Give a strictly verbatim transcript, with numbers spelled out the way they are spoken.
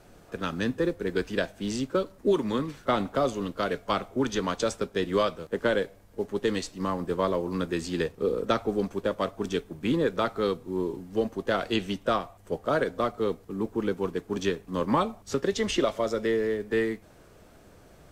Antrenamentele, pregătirea fizică, urmând ca în cazul în care parcurgem această perioadă pe care o putem estima undeva la o lună de zile, dacă o vom putea parcurge cu bine, dacă vom putea evita focare, dacă lucrurile vor decurge normal, să trecem și la faza de, de